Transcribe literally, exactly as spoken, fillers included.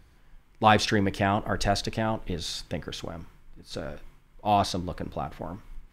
live stream account, our test account, is Thinkorswim. It's a awesome looking platform.